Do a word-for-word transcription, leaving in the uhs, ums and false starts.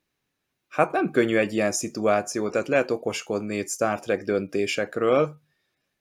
Hát nem könnyű egy ilyen szituáció, tehát lehet okoskodni itt Star Trek döntésekről.